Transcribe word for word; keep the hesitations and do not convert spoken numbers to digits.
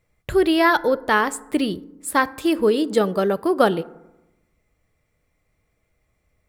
ଠୁରିଆ ଓ ତା ସ୍ତ୍ରୀ ସାଥୀ ହୋଇ ଜଙ୍ଗଲକୁ ଗଲେ।